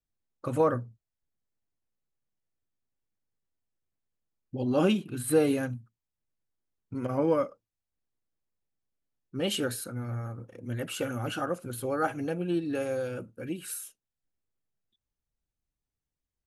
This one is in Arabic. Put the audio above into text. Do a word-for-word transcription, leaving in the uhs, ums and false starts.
كفاره. والله ازاي يعني؟ ما هو ماشي، بس انا ما لعبش، انا عايش عرفت، بس هو راح من نابولي لباريس.